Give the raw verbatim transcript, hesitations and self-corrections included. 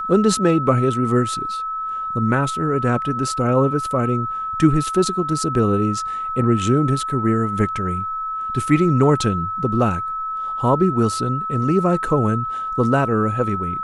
Undismayed by his reverses, the master adapted the style of his fighting to his physical disabilities and resumed his career of victory, defeating Norton, the Black, Hobby Wilson, and Levi Cohen, the latter a heavyweight.